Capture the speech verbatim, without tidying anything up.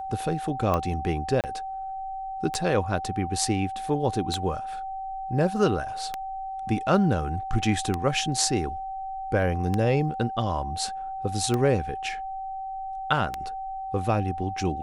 the faithful guardian being dead, the tale had to be received for what it was worth. Nevertheless, the unknown produced a Russian seal bearing the name and arms of the Tsarevich and a valuable jewel